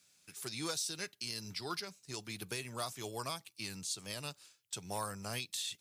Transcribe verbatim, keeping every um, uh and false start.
For the U S Senate in Georgia, he'll be debating Raphael Warnock in Savannah tomorrow night.